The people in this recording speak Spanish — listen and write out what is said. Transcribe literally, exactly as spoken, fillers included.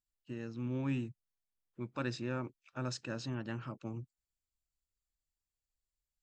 que es muy, muy parecida a las que hacen allá en Japón.